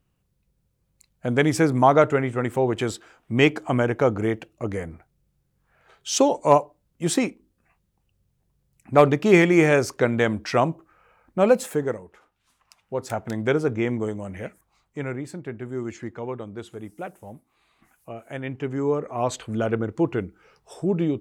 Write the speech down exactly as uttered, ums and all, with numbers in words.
And then he says MAGA twenty twenty-four, which is Make America Great Again. So, uh, you see, now Nikki Haley has condemned Trump. Now let's figure out what's happening. There is a game going on here. In a recent interview which we covered on this very platform, uh, an interviewer asked Vladimir Putin, who do you